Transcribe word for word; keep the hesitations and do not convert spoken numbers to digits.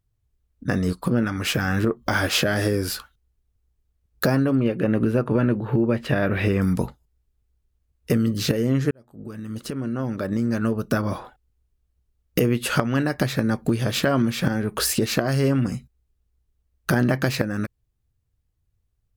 nana ikumi na mushanju aha shaaha ezo. Kandi omuyaga niguza kuba niguhuuba kyaruhembo. Emigisha y'enjura kugwa ni mikye munonga ninga n'obutabaho. Ebicu hamwe n'akashana kwiha shaaha mushanju kusya shaaha emwe kandi akashana